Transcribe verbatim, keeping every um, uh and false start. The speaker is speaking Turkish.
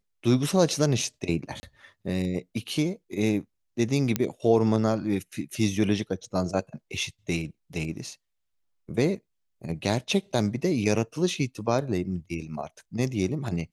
Duygusal açıdan eşit değiller. Ee, iki, e, dediğin gibi hormonal ve fi- fizyolojik açıdan zaten eşit değil değiliz. Ve e, gerçekten bir de yaratılış itibariyle mi diyelim artık? Ne diyelim? Hani